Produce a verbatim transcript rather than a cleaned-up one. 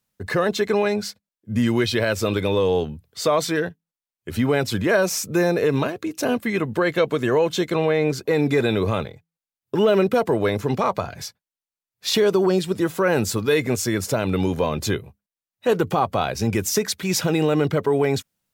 The current chicken wings? Do you wish you had something a little saucier? If you answered yes, then it might be time for you to break up with your old chicken wings and get a new honey. Lemon pepper wing from Popeyes. Share the wings with your friends so they can see it's time to move on too. Head to Popeyes and get six-piece honey lemon pepper wings